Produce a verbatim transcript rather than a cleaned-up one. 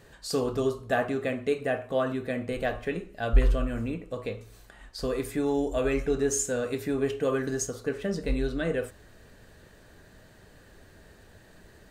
So those that you can take, that call you can take actually uh, based on your need. Okay. So if you avail to this, uh, if you wish to avail to this subscriptions, you can use my ref